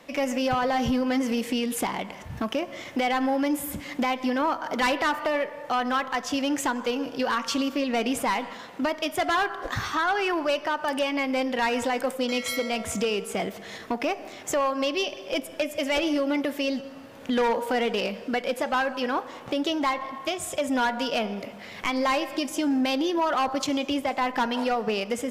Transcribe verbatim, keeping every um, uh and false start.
Because we all are humans, we feel sad, okay? There are moments that, you know, right after or not achieving something, you actually feel very sad. But it's about how you wake up again and then rise like a phoenix the next day itself, okay? So maybe it's, it's, it's very human to feel low for a day, but it's about, you know, thinking that this is not the end. And life gives you many more opportunities that are coming your way. This is